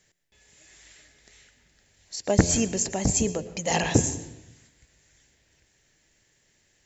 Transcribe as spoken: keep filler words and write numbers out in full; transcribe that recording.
спасибо спасибо пидарас